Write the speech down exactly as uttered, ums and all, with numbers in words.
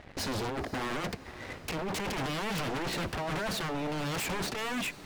This is Oak Park. Can we take advantage of recent progress on the international stage?